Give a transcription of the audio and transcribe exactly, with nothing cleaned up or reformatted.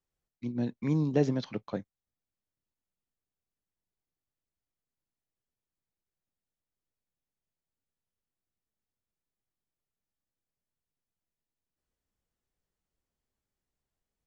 مين مين لازم يدخل القائمة؟